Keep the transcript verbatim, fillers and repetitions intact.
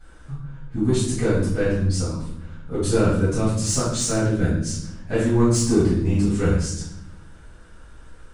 who wished to go to bed himself, observed that after such sad events everyone stood in need of rest.